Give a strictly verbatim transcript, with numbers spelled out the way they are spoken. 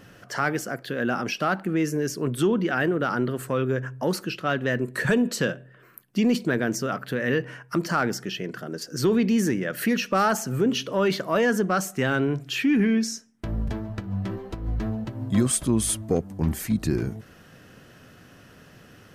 tagesaktueller am Start gewesen ist und so die ein oder andere Folge ausgestrahlt werden könnte, die nicht mehr ganz so aktuell am Tagesgeschehen dran ist. So wie diese hier. Viel Spaß, wünscht euch euer Sebastian. Tschüss. Justus, Bob und Fiete.